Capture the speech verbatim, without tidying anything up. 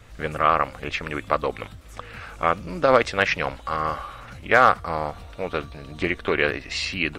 WinRAR или чем-нибудь подобным. Ну, давайте начнем. Я вот эта директория си